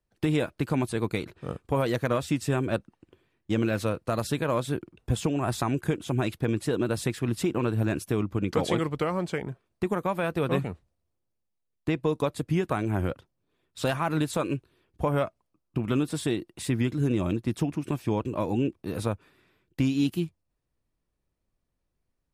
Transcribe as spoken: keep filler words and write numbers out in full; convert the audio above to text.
det her, det kommer til at gå galt. Ja. Prøv at høre, jeg kan da også sige til ham, at jamen altså, der er der sikkert også personer af samme køn, som har eksperimenteret med deres seksualitet under det her landstævle på den i går. Hvad tænker du på dørhåndtagene? Det kunne da godt være, det var okay. det. Det er både godt til piger og drenge, har jeg hørt. Så jeg har det lidt sådan, prøv at høre, du bliver nødt til at se, se virkeligheden i øjnene. Det er to tusind og fjorten, og unge, altså, det er ikke,